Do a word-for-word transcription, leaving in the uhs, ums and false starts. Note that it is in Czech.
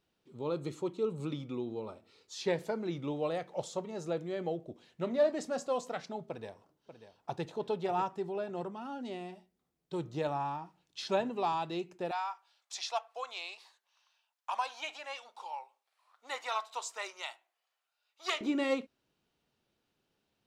vole, vyfotil v Lidlu, vole, s šéfem Lidlu, vole, jak osobně zlevňuje mouku. No měli bychom z toho strašnou prdel. prdel. A teďko to dělá, ty vole, normálně. To dělá člen vlády, která přišla po nich a má jediný úkol. Nedělat to stejně. Jedinej